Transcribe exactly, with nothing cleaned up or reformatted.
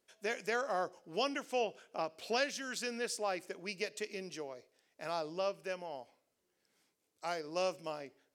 There, there are wonderful uh, pleasures in this life that we get to enjoy. And I love them all. I love my